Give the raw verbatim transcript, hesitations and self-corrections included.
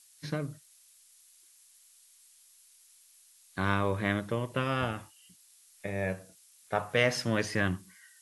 sabe? Ah, o Hamilton tá, é, tá péssimo esse ano.